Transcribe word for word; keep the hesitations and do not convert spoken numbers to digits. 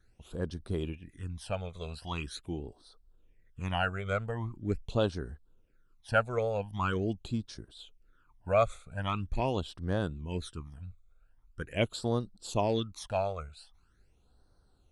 educated in some of those lay schools. And I remember with pleasure several of my old teachers, rough and unpolished men, most of them, but excellent, solid scholars.